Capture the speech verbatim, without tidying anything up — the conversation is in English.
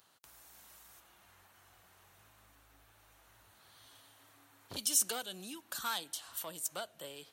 He just got a new kite for his birthday.